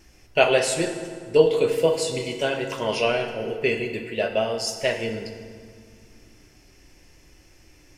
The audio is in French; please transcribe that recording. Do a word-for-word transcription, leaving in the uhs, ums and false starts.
Par la suite, d'autres forces militaires étrangères ont opéré depuis la base Tarim.